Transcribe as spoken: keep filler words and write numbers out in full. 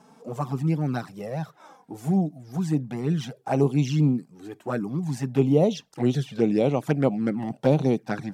On va revenir en arrière. Vous, vous êtes belge. À l'origine, vous êtes wallon. Vous êtes de Liège ? Oui, je suis de Liège. En fait, mon père est arrivé